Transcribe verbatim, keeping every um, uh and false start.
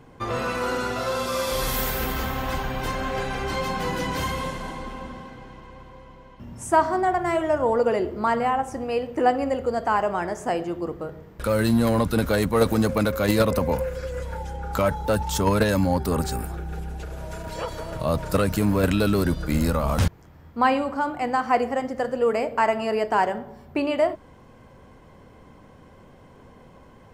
സഹനടനായുള്ള റോളുകളിൽ മലയാള സിനിമയിൽ തിളങ്ങി നിൽക്കുന്ന താരമാണ് സൈജു കുറുപ്പ്. കഴിഞ്ഞ ഓണത്തിന് കൈപ്പഴ കുഞ്ഞപ്പന്റെ കൈയറുത്തപ്പോ കട്ട ചോരയ മോത്തുറച്ചത് അത്രയ്ക്കും വരില്ലല്ലോ ഒരു പീറാട്. മയൂഖം എന്ന ഹരിഹരൻ ചിത്രത്തിലൂടെ അരങ്ങേറിയ താരം പിന്നീട്